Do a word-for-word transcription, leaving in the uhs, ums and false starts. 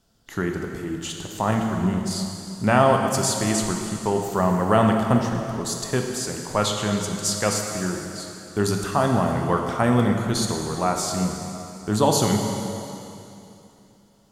Created a page to find her niece. Now it's a space where people from around the country post tips and questions and discuss theories. There's a timeline where Kylan and Crystal were last seen. There's also